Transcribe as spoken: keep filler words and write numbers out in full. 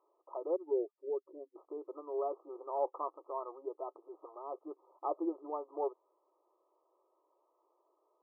tight end role for Kansas State, but nonetheless, he was an all-conference honoree at that position last year. I think if you wanted more